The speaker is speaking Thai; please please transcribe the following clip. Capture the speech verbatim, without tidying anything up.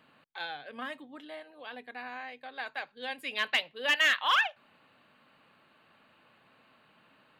เอ่อ ไม่ กูพูดเล่น กูอะไรก็ได้ ก็แล้วแต่เพื่อนสิ งานแต่งเพื่อนอะ โอ๊ย